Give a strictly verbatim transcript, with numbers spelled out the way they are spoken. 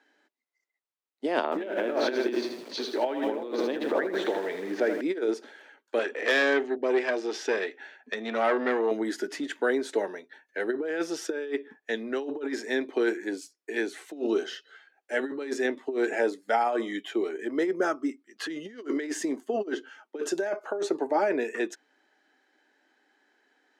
Yeah, yeah, it's just, it's just all you want to do is brainstorming these ideas, but everybody has a say. And, you know, I remember when we used to teach brainstorming, everybody has a say, and nobody's input is is foolish. Everybody's input has value to it. It may not be, to you, it may seem foolish, but to that person providing it, it's